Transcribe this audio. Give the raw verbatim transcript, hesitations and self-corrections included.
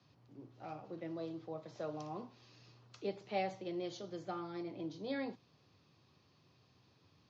uh, we've been waiting for for so long. It's passed the initial design and engineering